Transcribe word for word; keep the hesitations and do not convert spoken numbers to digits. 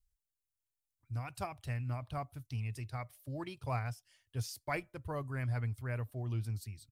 Not top ten, not top fifteen. It's a top forty class, despite the program having three out of four losing seasons.